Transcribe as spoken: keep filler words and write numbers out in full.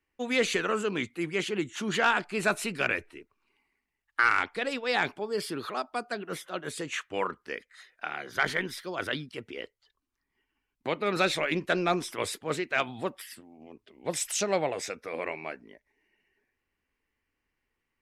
Uvěšet, rozumíš, ty věšeli čužáky za cigarety. A který voják pověsil chlapa, tak dostal deset športek. A za ženskou a za dítě pět. Potom začalo intendantstvo spořit a od, od, odstřelovalo se to hromadně.